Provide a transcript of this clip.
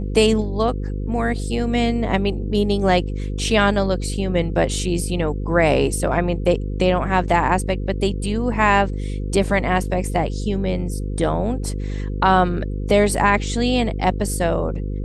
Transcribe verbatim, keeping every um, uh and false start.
they look more human. I mean, meaning like Chiana looks human, but she's, you know, gray. So, I mean, they, they don't have that aspect, but they do have different aspects that humans don't. Um, there's actually an episode